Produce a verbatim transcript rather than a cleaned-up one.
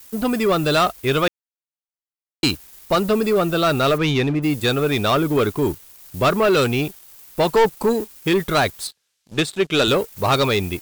పంతొమ్మిది వందల ఇరవై పంతొమ్మిది వందల నలభై ఎనిమిది జనవరి నాలుగు వరకు బర్మాలోని పకోక్కు హిల్ ట్రాక్ట్స్ డిస్ట్రిక్ట్లలో భాగమైంది.